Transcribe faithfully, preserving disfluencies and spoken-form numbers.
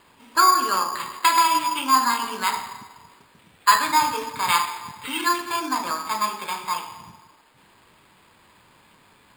東洋勝田台行きが参ります。危ないですから黄色い線までお下がりください。